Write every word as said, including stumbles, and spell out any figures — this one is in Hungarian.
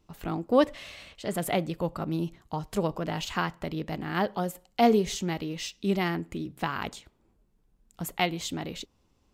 a frankót, és ez az egyik ok, ami a trollkodás hátterében áll, az elismerés iránti vágy. Az elismerés.